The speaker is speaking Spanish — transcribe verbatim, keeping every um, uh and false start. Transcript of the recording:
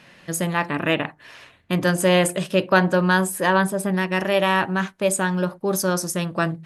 en la carrera. Entonces, es que cuanto más avanzas en la carrera, más pesan los cursos, o sea, en cuan-